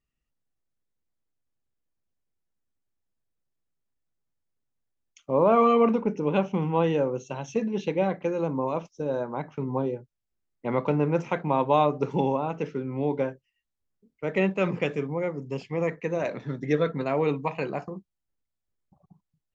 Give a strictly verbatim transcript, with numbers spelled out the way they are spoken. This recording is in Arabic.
والله وانا برضو كنت بخاف من الميه، بس حسيت بشجاعة كده لما وقفت معاك في الميه. يعني ما كنا بنضحك مع بعض ووقعت في الموجة. فاكر انت لما كانت الموجة بتدشملك كده بتجيبك من اول البحر لاخره.